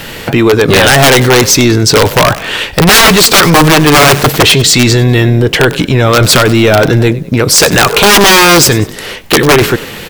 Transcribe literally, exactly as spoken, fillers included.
happy with it, man. Yeah. I had a great season so far. And now we just start moving into the, like the fishing season and the turkey, you know, I'm sorry, the, uh, and the, you know, setting out cameras and getting ready for